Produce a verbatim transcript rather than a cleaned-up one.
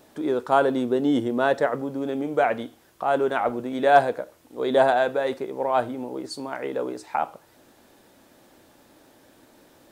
إذ قال لبنيه ما تعبدون من بعدي قالوا نعبد إلهك وإله آبائك إبراهيم وإسماعيل وإسحاق